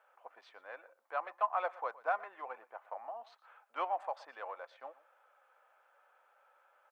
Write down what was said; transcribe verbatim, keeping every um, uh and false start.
professionnelle permettant à la fois d'améliorer les performances, de renforcer les relations